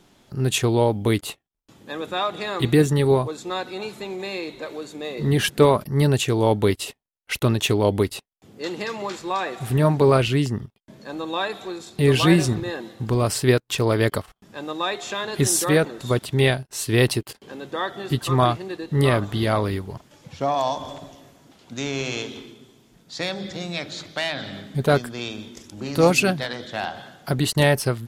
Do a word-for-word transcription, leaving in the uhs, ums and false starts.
начало быть. И без Него ничто не начало быть, что начало быть. В Нем была жизнь, и жизнь была свет человеков. И свет во тьме светит, и тьма не объяла его. Итак, тоже объясняется в